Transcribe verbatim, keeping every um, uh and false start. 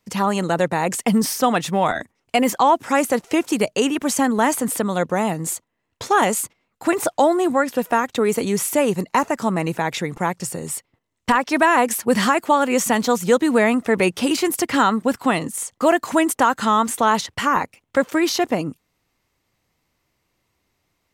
Italian leather bags, and so much more. And is all priced at fifty to eighty percent less than similar brands. Plus, Quince only works with factories that use safe and ethical manufacturing practices. Pack your bags with high-quality essentials you'll be wearing for vacations to come with Quince. Go to quince.com slash pack for free shipping.